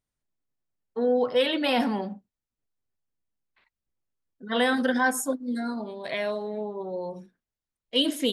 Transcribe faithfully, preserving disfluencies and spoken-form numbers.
O, ele mesmo. Não é Leandro Hassum, não. É o. Enfim,